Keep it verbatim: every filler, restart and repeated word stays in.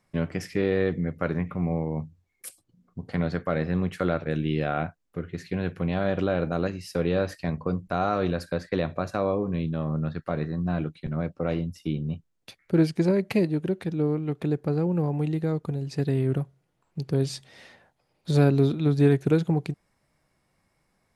sino que es que me parecen como, como que no se parecen mucho a la realidad, porque es que uno se pone a ver la verdad las historias que han contado y las cosas que le han pasado a uno y no, no se parecen nada a lo que uno ve por ahí en cine. Pero es que, ¿sabe qué? Yo creo que lo, lo que le pasa a uno va muy ligado con el cerebro. Entonces, o sea, los, los directores como que